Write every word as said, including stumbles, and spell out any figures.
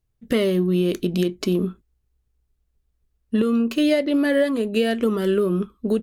pe wiye i dier tim. Lum ki yadi ma rangigi alum alum